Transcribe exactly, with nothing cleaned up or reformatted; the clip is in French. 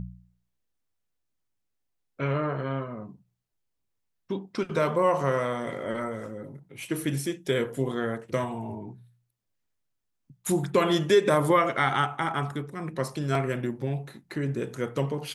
Euh, tout, tout d'abord, euh, euh, je te félicite pour euh, ton, pour ton idée d'avoir à, à- à entreprendre parce qu'il n'y a rien de bon que, que d'être ton propre